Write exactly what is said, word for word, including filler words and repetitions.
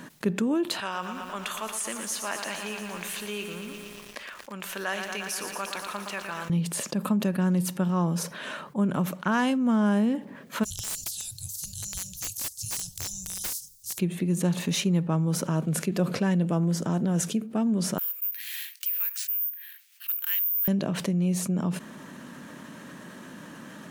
Geduld haben und trotzdem es weiter hegen und pflegen. Und vielleicht denkst du, oh Gott, da kommt ja gar nichts, da kommt ja gar nichts mehr raus. Und auf einmal von es gibt, wie gesagt, verschiedene Bambusarten. Es gibt auch kleine Bambusarten, aber es gibt Bambusarten, die wachsen von einem Moment auf den nächsten auf.